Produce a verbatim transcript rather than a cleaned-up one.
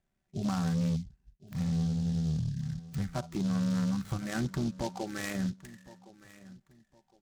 umani. Mm, infatti non, non so neanche un po' come